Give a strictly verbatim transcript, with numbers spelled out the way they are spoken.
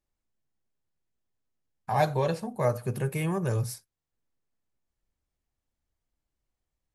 Agora são quatro, porque eu troquei uma delas.